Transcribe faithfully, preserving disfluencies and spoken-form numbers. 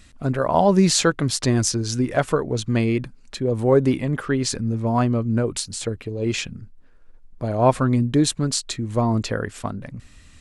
Under all these circumstances, the effort was made to avoid the increase in the volume of notes in circulation by offering inducements to voluntary funding.